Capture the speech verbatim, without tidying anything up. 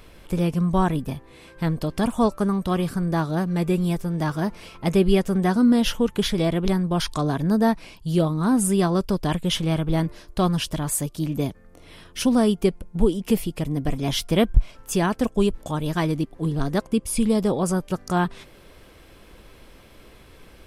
теләгем бар иде һәм татар халкының тарихындагы, мәдәниятындагы, әдәбиятындагы мәшһүр кешеләре белән башкаларны да яңа зыялы татар кешеләре белән таныштырасы килде. Шулай итеп, бу ике фикерне берләштереп, театр куеп карыйк әле дип уйладык, дип сөйләде Азатлыкка